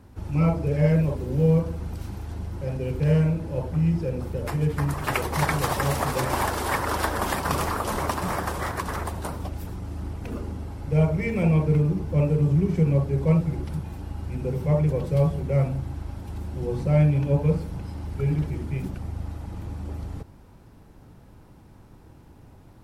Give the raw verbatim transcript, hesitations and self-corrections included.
mark the end of the war and the return of peace and stability to the people of South Sudan. The agreement of the, on the resolution of the conflict in the Republic of South Sudan was signed in August twenty fifteen.